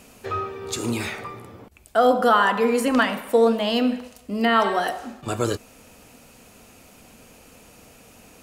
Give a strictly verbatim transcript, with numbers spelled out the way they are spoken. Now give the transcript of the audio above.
Junior. Oh God, you're using my full name? Now what? My brother